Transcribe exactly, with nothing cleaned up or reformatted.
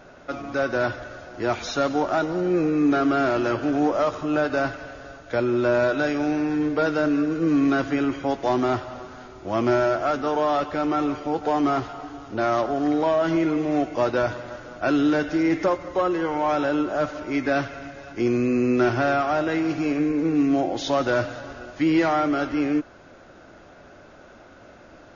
يحسب أن ماله أخلده كلا لينبذن في الحطمة وما أدراك ما الحطمة نار الله الموقدة التي تطلع على الأفئدة إنها عليهم مؤصدة في عمد